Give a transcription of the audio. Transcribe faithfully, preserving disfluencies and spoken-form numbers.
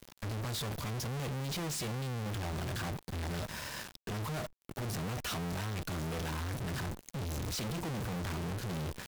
ประสบความสำเร็จมีชื่อเสียงมีเงินทองนะครับแล้วก็คุณสามารถทำได้ก่อนเวลานะครับสิ่งที่คุณควรทำก็คือ